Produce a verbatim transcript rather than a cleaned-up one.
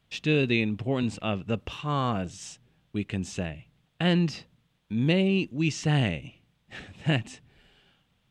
understood the importance of the pause, we can say. And may we say that